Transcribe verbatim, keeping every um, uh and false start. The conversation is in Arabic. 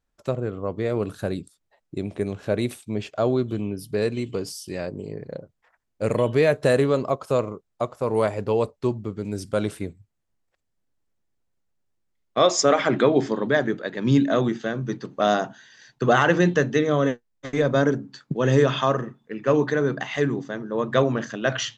اكتر الربيع والخريف. يمكن الخريف مش قوي بالنسبة لي، بس يعني الربيع تقريبا اكتر اكتر واحد هو التوب بالنسبة لي فيهم. اه الصراحة الجو في الربيع بيبقى جميل قوي، فاهم؟ بتبقى تبقى عارف انت الدنيا، ولا هي برد ولا هي حر، الجو كده بيبقى حلو، فاهم؟ اللي هو الجو ما يخلكش